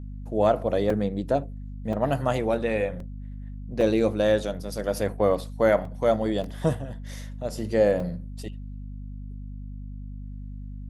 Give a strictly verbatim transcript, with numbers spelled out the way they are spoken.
jugar, por ahí él me invita. Mi hermano es más igual de, de League of Legends, esa clase de juegos. Juega, juega muy bien. Así que sí.